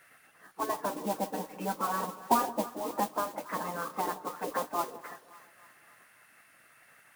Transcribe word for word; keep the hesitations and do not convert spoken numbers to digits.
Una familia que prefirió pagar fuertes multas antes que renunciar a su fe católica.